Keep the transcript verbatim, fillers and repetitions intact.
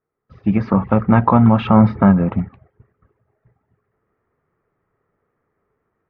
دیگه صحبت نکن، ما شانس نداریم.